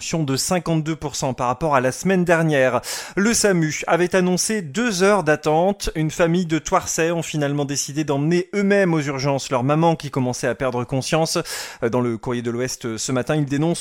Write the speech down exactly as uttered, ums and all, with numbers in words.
de cinquante-deux pour cent par rapport à la semaine dernière. Le SAMU avait annoncé deux heures d'attente. Une famille de Thouarçay ont finalement décidé d'emmener eux-mêmes aux urgences leur maman qui commençait à perdre conscience. Dans le Courrier de l'Ouest ce matin, ils dénoncent